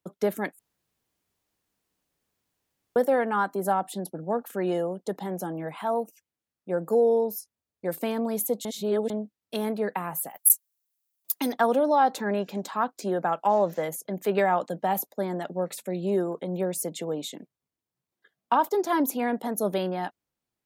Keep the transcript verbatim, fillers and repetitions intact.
look different. Whether or not these options would work for you depends on your health, your goals, your family situation, and your assets. An elder law attorney can talk to you about all of this and figure out the best plan that works for you and your situation. Oftentimes here in Pennsylvania,